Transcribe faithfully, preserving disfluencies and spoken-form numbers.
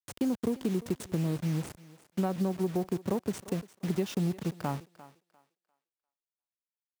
Скинув руки, летит спиной вниз, на дно глубокой пропасти, где шумит река.